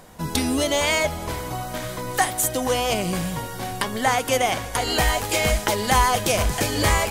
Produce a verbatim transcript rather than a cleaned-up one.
Doing it, that's the way. I'm liking it, I like it, I like it, I like it.